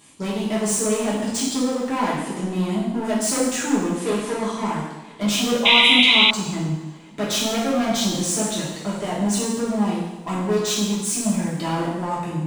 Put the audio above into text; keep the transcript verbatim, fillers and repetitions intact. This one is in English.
Lady Eversley had a particular regard for the man who had so true and faithful a heart, and she would often talk to him, but she never mentioned the subject of that miserable night on which he had seen her down at Wapping.